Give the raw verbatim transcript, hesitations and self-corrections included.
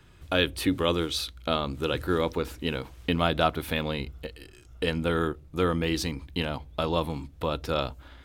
I have two brothers um, that I grew up with, you know, in my adoptive family, and they're they're amazing. You know, I love them, but uh,